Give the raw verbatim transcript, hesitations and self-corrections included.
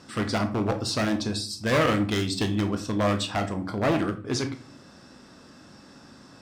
For example, what the scientists there are engaged in, you know, with the Large Hadron Collider is a